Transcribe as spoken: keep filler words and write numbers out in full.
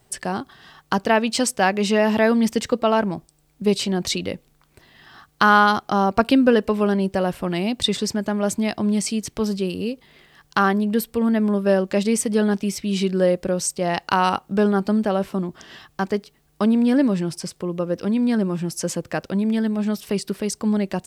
a tráví čas tak, že hrajou městečko Palermo, většina třídy. A, a pak jim byly povolený telefony, přišli jsme tam vlastně o měsíc později a nikdo spolu nemluvil, každý seděl na té svý židli prostě a byl na tom telefonu. A teď oni měli možnost se spolu bavit, oni měli možnost se setkat, oni měli možnost face to face komunikace.